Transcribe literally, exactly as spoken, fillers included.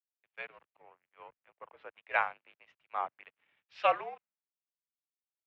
È vero orgoglio, è un qualcosa di grande, inestimabile. Salu